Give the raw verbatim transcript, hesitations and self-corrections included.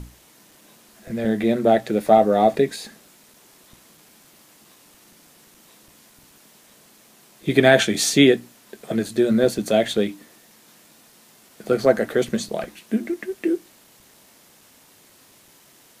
And there again, back to the fiber optics. You can actually see it when it's doing this. It's actually, it looks like a Christmas light.